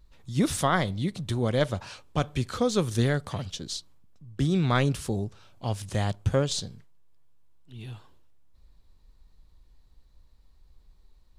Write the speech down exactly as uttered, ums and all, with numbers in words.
you're fine. You can do whatever. But because of their conscience, be mindful of that person. Yeah.